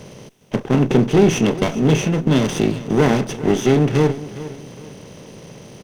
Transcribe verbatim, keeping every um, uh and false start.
Upon completion of that mission of mercy, Wright resumed her